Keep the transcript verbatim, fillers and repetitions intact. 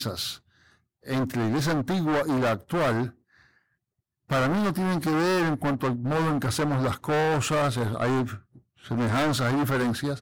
entre la iglesia antigua y la actual, para mí no tienen que ver en cuanto al modo en que hacemos las cosas, hay semejanzas, hay diferencias,